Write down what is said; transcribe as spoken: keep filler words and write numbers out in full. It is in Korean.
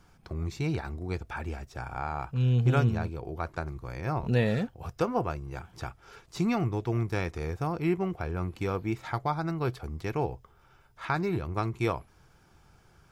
동시에 양국에서 발의하자. 음흠. 이런 이야기가 오갔다는 거예요. 네. 어떤 법안이냐. 자, 징용 노동자에 대해서 일본 관련 기업이 사과하는 걸 전제로 한일 연관 기업